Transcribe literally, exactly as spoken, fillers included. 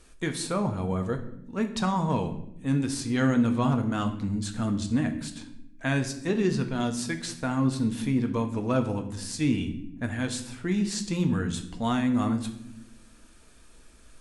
If so, however, Lake Tahoe in the Sierra Nevada mountains comes next, as it is about six thousand feet above the level of the sea and has three steamers plying on its